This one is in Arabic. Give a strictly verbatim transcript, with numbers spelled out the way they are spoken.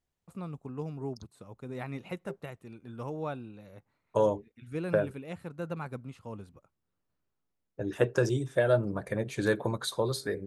اصلا ان كلهم روبوتس او كده، يعني الحته بتاعت ال- اللي هو ال- اه الفيلن اللي فعلا. في الاخر ده ده ما عجبنيش خالص بقى. الحته دي فعلا ما كانتش زي الكوميكس خالص، لان